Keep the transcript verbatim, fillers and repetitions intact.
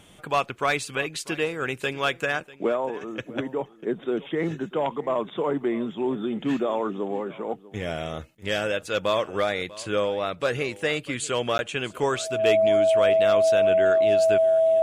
About the price of eggs today or anything like that? Well, we don't. It's a shame to talk about soybeans losing two dollars a bushel. Yeah, yeah, that's about right. So, uh, but hey, thank you so much. And of course, the big news right now, Senator, is the